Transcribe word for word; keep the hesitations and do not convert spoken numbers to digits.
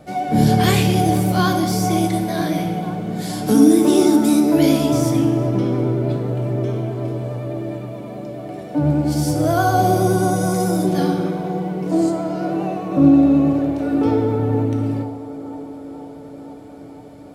I hear the Father say tonight, who have you been raising? Slow down.